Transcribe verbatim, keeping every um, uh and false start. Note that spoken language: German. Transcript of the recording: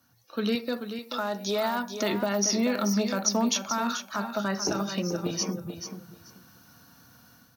Kollege Pradier, der über Asyl und Migration sprach, hat bereits darauf hingewiesen.